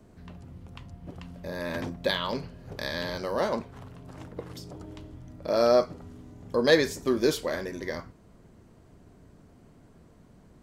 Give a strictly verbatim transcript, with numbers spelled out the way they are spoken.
And down. And around. Oops. Uh, or maybe it's through this way I needed to go.